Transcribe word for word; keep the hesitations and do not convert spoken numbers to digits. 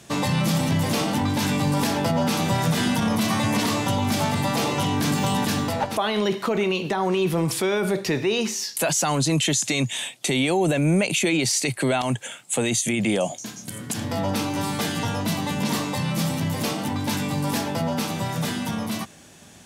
Finally cutting it down even further to this. If that sounds interesting to you, then make sure you stick around for this video.